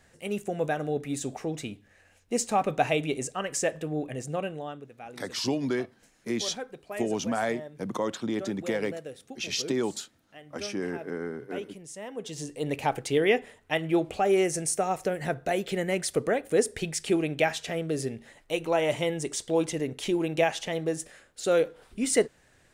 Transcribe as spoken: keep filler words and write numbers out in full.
any form of animal abuse or cruelty. This type of behavior is unacceptable and is not in line with the values. Kijk, zonde is volgens mij, heb ik ooit geleerd in de kerk, als je steelt, als je uh, bacon sandwiches in the cafeteria, and your players and staff don't have bacon and eggs for breakfast, pigs killed in gas chambers and egg layer hens exploited and killed in gas chambers. So you said